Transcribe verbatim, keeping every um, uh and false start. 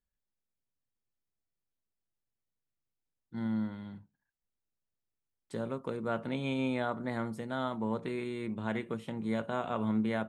हम्म। चलो कोई बात नहीं, आपने हमसे ना बहुत ही भारी क्वेश्चन किया था, अब हम भी